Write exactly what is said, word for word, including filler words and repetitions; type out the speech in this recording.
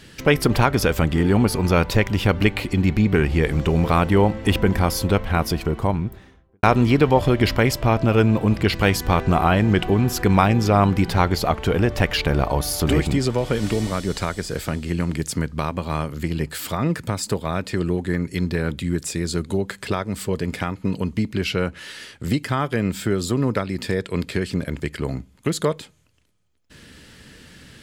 Gespräch zum Tagesevangelium ist unser täglicher Blick in die Bibel hier im Domradio. Ich bin Carsten Döpp, herzlich willkommen. Wir laden jede Woche Gesprächspartnerinnen und Gesprächspartner ein, mit uns gemeinsam die tagesaktuelle Textstelle auszulegen. Durch diese Woche im Domradio Tagesevangelium geht's mit Barbara Welig-Frank, Pastoraltheologin in der Diözese Gurk-Klagenfurt in Kärnten und biblische Vikarin für Synodalität und Kirchenentwicklung. Grüß Gott.